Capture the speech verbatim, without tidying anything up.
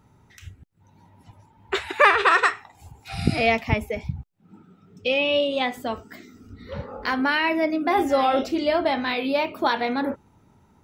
এয়া খাইছে এইয়া চক আমাৰ জানিবা জ্বৰ উঠিলেও বেমাৰীয়ে খোৱা টাইমত